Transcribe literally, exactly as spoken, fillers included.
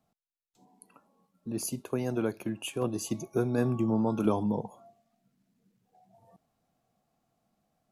Les citoyens de la culture décident eux-mêmes du moment de leur mort.